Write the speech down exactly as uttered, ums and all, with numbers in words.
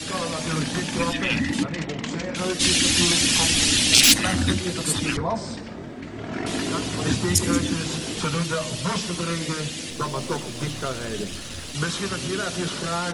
De steekhuisjes zodoende worstenbreden dat maar toch dicht kan rijden. Misschien dat je dat eens vraagt.